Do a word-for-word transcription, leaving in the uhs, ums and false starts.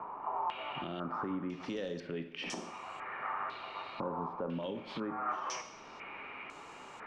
and C D T A switch. This is the mode switch.